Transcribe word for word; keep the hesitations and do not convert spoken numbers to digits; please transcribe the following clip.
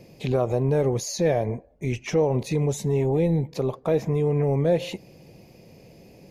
Kkleɣ d annar wessiɛen, yeččuren d timussniwin n telqayt n yiwen n umak.